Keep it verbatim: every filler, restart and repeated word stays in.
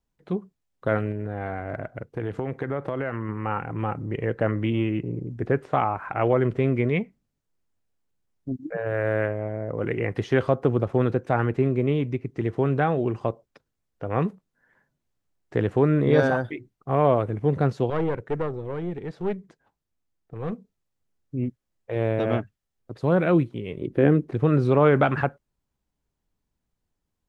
كان آه، تليفون كده طالع مع, مع بي- كان بي بتدفع حوالي ميتين جنيه. آه، ولا يعني تشتري خط فودافون وتدفع ميتين جنيه يديك التليفون ده والخط. تمام. تليفون ايه يا ياه. صاحبي؟ اه تليفون كان صغير كده، زراير اسود. تمام. مم. آه. تمام. كان صغير قوي يعني، فاهم؟ تليفون الزراير بقى محت